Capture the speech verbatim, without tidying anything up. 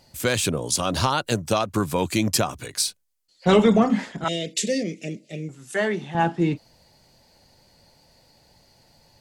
Professionals on hot and thought-provoking topics. Hello, everyone. Uh, today, I'm, I'm, I'm very happy